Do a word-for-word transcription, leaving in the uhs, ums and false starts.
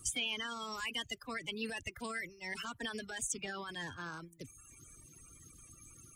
saying, oh, I got the court, then you got the court, and they're hopping on the bus to go on a um,